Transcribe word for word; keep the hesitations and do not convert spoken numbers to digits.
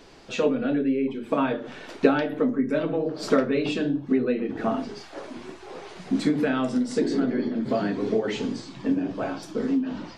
Children under the age of five died from preventable starvation-related causes. two thousand six hundred five abortions in that last thirty minutes.